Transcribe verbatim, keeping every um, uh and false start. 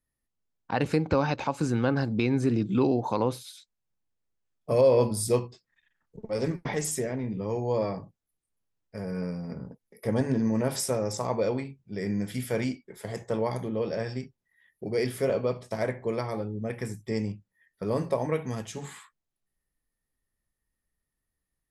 عارف انت واحد حافظ المنهج بينزل يدلقه وخلاص. اه اه بالظبط. وبعدين بحس يعني اللي هو آه كمان المنافسة صعبة قوي، لأن في فريق في حتة لوحده اللي هو الأهلي، وباقي الفرق بقى بتتعارك كلها على المركز التاني. فلو أنت عمرك ما هتشوف